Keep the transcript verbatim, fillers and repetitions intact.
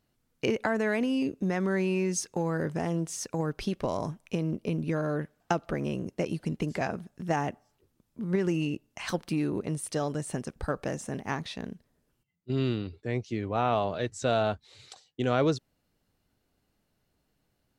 Are there any memories or events or people in, in your upbringing that you can think of that really helped you instill this sense of purpose and action? Mm, thank you. Wow. It's, uh, you know, I was